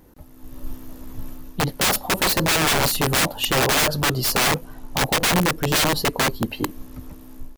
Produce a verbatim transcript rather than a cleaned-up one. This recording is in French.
Il passe professionnel l'année suivante chez Rolex Bodyserve en compagnie de plusieurs de ses coéquipiers.